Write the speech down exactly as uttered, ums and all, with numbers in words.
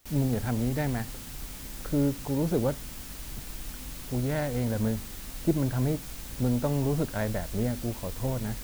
มึงอย่าทำนี้ได้ไหมคือกูรู้สึกว่ากูแย่เองแหละมึงที่มันทำให้มึงต้องรู้สึกอะไรแบบนี้กูขอโทษนะ